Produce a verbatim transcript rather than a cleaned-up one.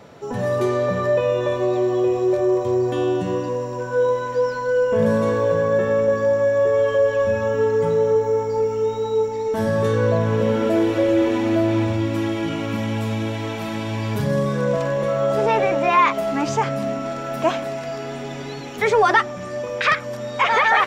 谢谢姐姐，没事，给，这是我的。